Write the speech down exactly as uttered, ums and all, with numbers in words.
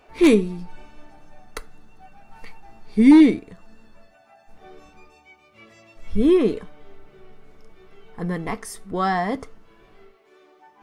He. He. He. And the next word